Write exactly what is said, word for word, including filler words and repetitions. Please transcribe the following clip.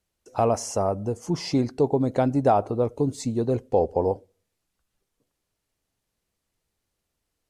al-Assad fu scelto come candidato dal Consiglio del Popolo.